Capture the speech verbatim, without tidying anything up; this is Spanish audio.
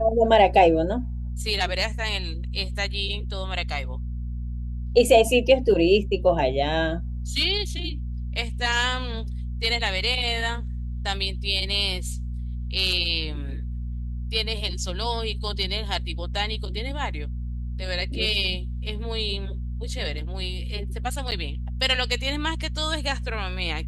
de Maracaibo, ¿no? Sí, la vereda está en el, está allí en todo Maracaibo. Y si hay sitios turísticos allá. Sí, sí. Está, mm, tienes la vereda, también tienes, eh, tienes el zoológico, tienes el jardín botánico, tienes varios. De verdad que es muy, muy chévere, muy, eh, se pasa muy bien. Pero lo que tienes más que todo es gastronomía.